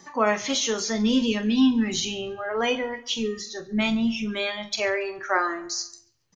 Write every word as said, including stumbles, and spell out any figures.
Square officials in Idi Amin regime were later accused of many humanitarian crimes.